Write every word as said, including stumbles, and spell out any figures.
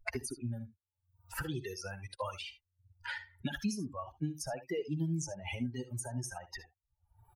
sagte zu ihnen: Friede sei mit euch. Nach diesen Worten zeigte er ihnen seine Hände und seine Seite.